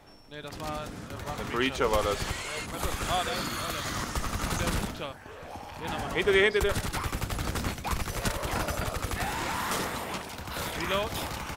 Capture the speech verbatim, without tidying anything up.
Ne, das war, äh, war ein Breacher. Breacher war das. Ah, der ist der Router. Den haben wir. Hinter dir, hinter dir. Reload.